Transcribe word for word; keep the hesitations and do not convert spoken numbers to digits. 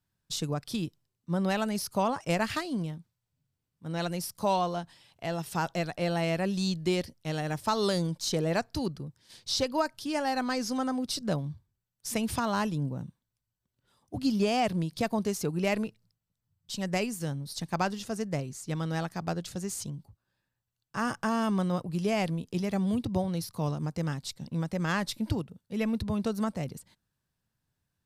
chegou aqui, Manuela na escola era rainha. Manuela na escola, ela, ela, ela era líder, ela era falante, ela era tudo. Chegou aqui, ela era mais uma na multidão, sem falar a língua. O Guilherme, o que aconteceu? O Guilherme tinha dez anos, tinha acabado de fazer dez, e a Manuela acabada de fazer cinco. A, a Manu, o Guilherme, ele era muito bom na escola, matemática, em matemática, em tudo. Ele é muito bom em todas as matérias.